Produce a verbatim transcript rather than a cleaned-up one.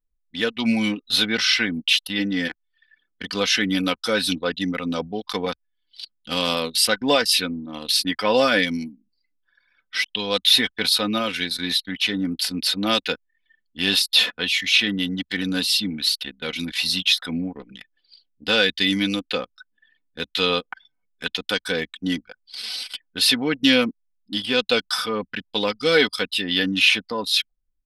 Я думаю, завершим чтение «Приглашение на казнь» Владимира Набокова. Согласен с Николаем, что от всех персонажей, за исключением Цинцинната, есть ощущение непереносимости даже на физическом уровне. Да, это именно так. Это, это такая книга. Сегодня я так предполагаю, хотя я не считался